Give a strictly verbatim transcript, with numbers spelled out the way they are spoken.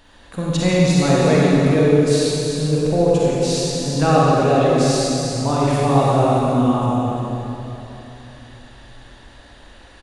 contains my wedding clothes and the portraits and other relics of my father and mother.